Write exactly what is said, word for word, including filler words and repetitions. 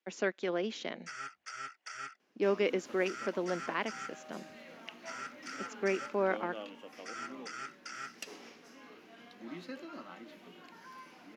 for circulation. Yoga is great for the lymphatic system. It's great for our...